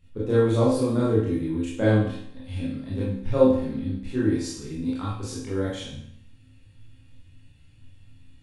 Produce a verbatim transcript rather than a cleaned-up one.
But there was also another duty which bound him and impelled him imperiously in the opposite direction.